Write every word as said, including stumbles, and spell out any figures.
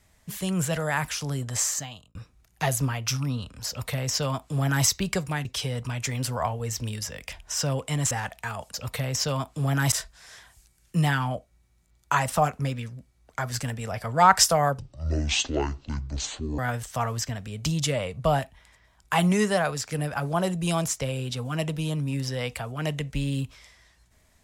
things that are actually the same as my dreams, okay? So when I speak of my kid, my dreams were always music. So, and it's that out, okay? So when I, now, I thought maybe I was going to be like a rock star. Most likely before. Or I thought I was going to be a D J, but I knew that I was going to, I wanted to be on stage. I wanted to be in music. I wanted to be